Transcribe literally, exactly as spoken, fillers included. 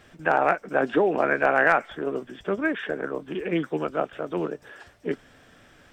Da, da giovane, da ragazzo, io l'ho visto crescere, l'ho vi- e come calciatore e